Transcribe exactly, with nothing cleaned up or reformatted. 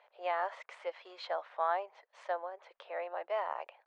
He asks if he shall find someone to carry my bag.